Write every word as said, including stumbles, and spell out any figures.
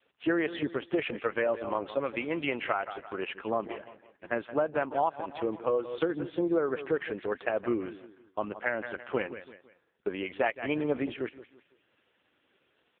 Serious superstition prevails among some of the Indian tribes of British Columbia and has led them often to impose certain singular restrictions or taboos on the parents of twins. For the exact meaning of these restrictions,